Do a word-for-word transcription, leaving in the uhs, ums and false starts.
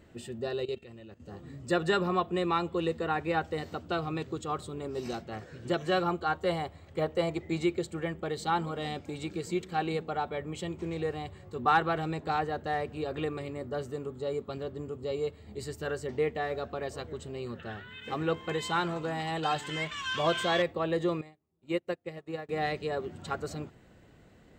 विश्वविद्यालय ये कहने लगता है। जब जब हम अपने मांग को लेकर आगे आते हैं तब तक हमें कुछ और सुनने मिल जाता है। जब जब हम आते हैं कहते हैं कि पीजी के स्टूडेंट परेशान हो रहे हैं, पीजी की सीट खाली है पर आप एडमिशन क्यों नहीं ले रहे हैं, तो बार बार हमें कहा जाता है कि अगले महीने दस दिन रुक जाइए, पंद्रह दिन रुक जाइए, इस तरह से डेट आएगा, पर ऐसा कुछ नहीं होता है। हम लोग परेशान हो गए हैं। लास्ट में बहुत सारे कॉलेजों में ये तक कह दिया गया है कि अब छात्र संघ